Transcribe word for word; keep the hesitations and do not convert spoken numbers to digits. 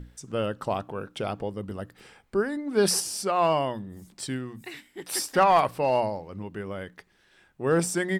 the Clockwork Chapel. They'll be like, bring this song to Starfall. And we'll be like, we're singing